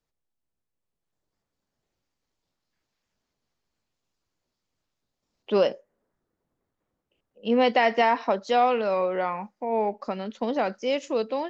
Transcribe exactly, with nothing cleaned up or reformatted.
对，因为大家好交流，然后可能从小接触的东